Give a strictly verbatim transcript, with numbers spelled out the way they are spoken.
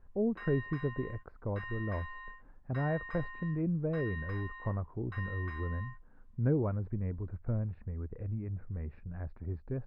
All traces of the ex-god were lost, and I have questioned in vain old chronicles and old women. No one has been able to furnish me with any information as to his